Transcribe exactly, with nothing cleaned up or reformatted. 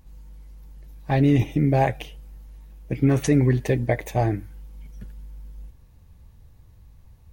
I need him back, but nothing will take back time.